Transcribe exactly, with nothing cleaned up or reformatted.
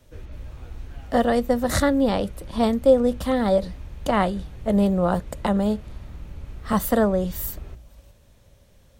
Yr oedd y fychaniaid hen deulu Caer, Gai, yn enwog am ei hathrylith.